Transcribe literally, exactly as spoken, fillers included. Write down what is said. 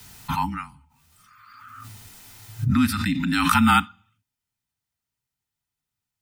ของเราด้วยสติปัญญาขนาด